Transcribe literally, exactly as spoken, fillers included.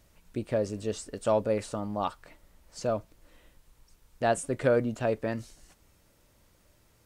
because it just it's all based on luck. So that's the code you type in.